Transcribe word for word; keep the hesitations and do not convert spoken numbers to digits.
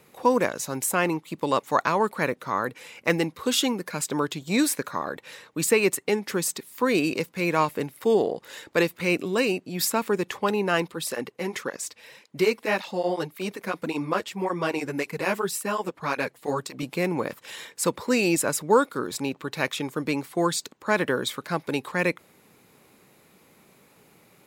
quotas on signing people up for our credit card and then pushing the customer to use the card. We say it's interest-free if paid off in full, but if paid late, you suffer the twenty-nine percent interest. Dig that hole and feed the company much more money than they could ever sell the product for to begin with. So please, us workers need protection from being forced predators for company credit